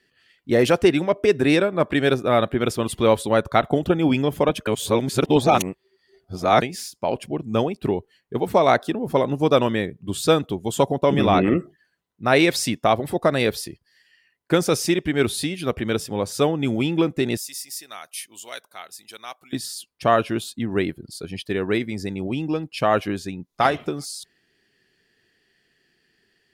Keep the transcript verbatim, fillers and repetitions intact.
E aí já teria uma pedreira na primeira, na primeira semana dos playoffs do Wild Card contra New England fora de casa. Dos Zares, Baltimore não entrou. Eu vou falar aqui, não vou falar, não vou dar nome do santo, vou só contar o milagre. Uhum. Na A F C, tá? Vamos focar na A F C. Kansas City, primeiro seed, na primeira simulação. New England, Tennessee, Cincinnati. Os Wild Cards, Indianapolis, Chargers e Ravens. A gente teria Ravens em New England, Chargers em Titans.